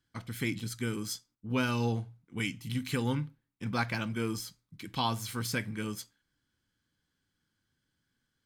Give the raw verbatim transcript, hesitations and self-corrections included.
After Fate just goes, well, wait, did you kill him? And Black Adam goes, pauses for a second, goes,